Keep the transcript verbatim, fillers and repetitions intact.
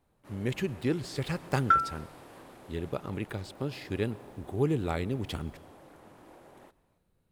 مےٚ چھ دل سیٹھاہ تنگ گژھان ییٚلہ بہٕ امریکہس منٛز شرین گولہِ لاینہ وٕچھان چھُ۔